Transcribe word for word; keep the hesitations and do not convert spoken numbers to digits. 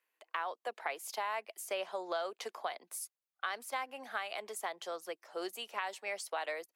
Without the price tag, say hello to Quince. I'm snagging high-end essentials like cozy cashmere sweaters,